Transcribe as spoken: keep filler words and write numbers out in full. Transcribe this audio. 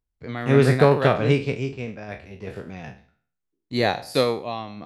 Am I It was a remembering that go kart, but correctly? he ca he came back a different man. Yeah, so, um